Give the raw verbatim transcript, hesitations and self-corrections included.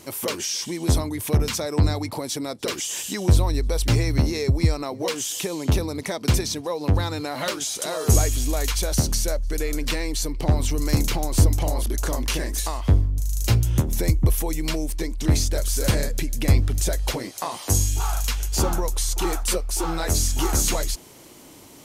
At first, we was hungry for the title, now we quenching our thirst. You was on your best behavior, yeah, we on our worst. Killing, killing the competition, rolling around in a hearse. Earth. Life is like chess, except it ain't a game. Some pawns remain pawns, some pawns become kings. Uh. Think before you move, think three steps ahead. Peep game, protect queen. Uh. Some rooks get took, some knights get swipes.